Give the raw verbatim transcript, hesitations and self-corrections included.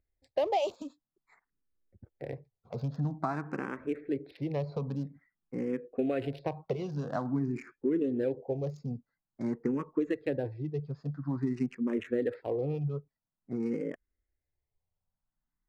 também. É, a gente não para para refletir, né, sobre é, como a gente está preso a algumas escolhas, né, ou como, assim, é, tem uma coisa que é da vida que eu sempre vou ver gente mais velha falando, é,